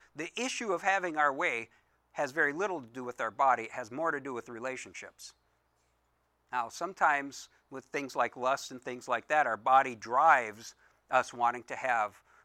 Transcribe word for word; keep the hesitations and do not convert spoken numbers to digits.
The issue of having our way has very little to do with our body. It has more to do with relationships. Now, sometimes with things like lust and things like that, our body drives us wanting to have